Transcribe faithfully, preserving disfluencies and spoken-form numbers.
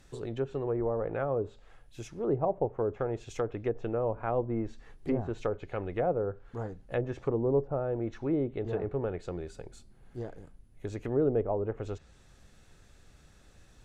Just in the way you are right now is just really helpful for attorneys to start to get to know how these pieces yeah. start to come together, right? And just put a little time each week into yeah. implementing some of these things. Yeah, yeah. Because it can really make all the differences.